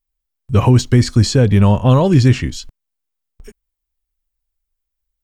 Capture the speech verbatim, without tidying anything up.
the host basically said, you know, on all these issues,